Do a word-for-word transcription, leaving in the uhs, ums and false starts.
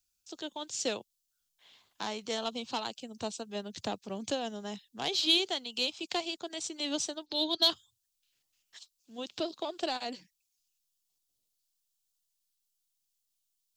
o que aconteceu. Aí dela vem falar que não tá sabendo o que tá aprontando, né? Imagina, ninguém fica rico nesse nível sendo burro, não. Muito pelo contrário.